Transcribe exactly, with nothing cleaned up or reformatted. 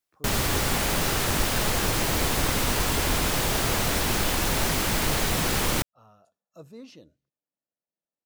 uh, a vision.